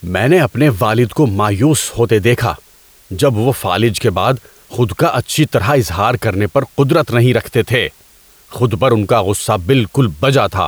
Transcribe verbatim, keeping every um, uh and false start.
میں نے اپنے والد کو مایوس ہوتے دیکھا جب وہ فالج کے بعد خود کا اچھی طرح اظہار کرنے پر قدرت نہیں رکھتے تھے۔ خود پر ان کا غصہ بالکل بجا تھا۔